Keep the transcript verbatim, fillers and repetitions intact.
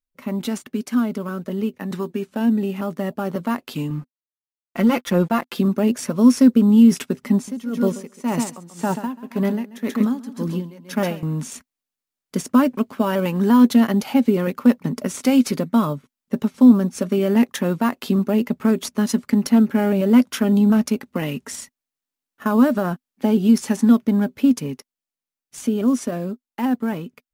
can just be tied around the leak and will be firmly held there by the vacuum. Electro-vacuum brakes have also been used with considerable success on South African electric multiple unit trains. Despite requiring larger and heavier equipment as stated above, the performance of the electro-vacuum brake approached that of contemporary electro-pneumatic brakes. However, their use has not been repeated. See also, air brake,